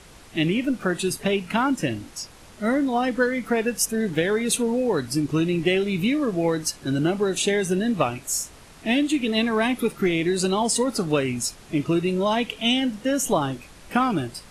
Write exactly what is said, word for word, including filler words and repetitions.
and even purchase paid content. Earn library credits through various rewards, including daily view rewards and the number of shares and invites. And you can interact with creators in all sorts of ways, including like and dislike, comment,